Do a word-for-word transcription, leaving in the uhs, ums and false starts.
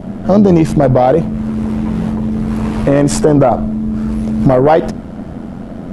underneath my body and stand up. My right